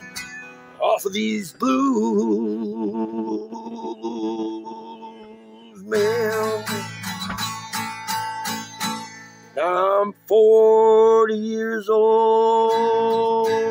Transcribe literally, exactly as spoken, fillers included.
off of these blues, man. Now I'm forty years old.